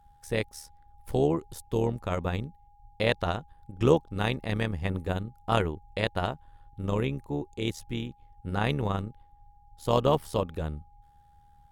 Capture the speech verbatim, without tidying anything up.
X four storm carbine, এটা Glock nine M M handgun আৰু এটা নৰিংকো H P nine one sawed off shotgun.